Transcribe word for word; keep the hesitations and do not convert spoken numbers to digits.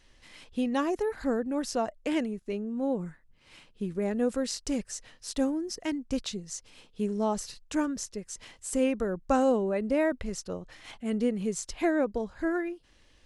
He neither heard nor saw anything more. He ran over sticks, stones, and ditches. He lost drumsticks, saber, bow, and air pistol, and in his terrible hurry